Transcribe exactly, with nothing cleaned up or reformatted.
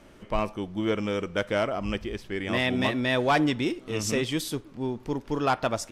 je pense que gouverneur Dakar am na ci expérience. mais mais mais wàññi bi. c'est juste pour pour pour la tabaski.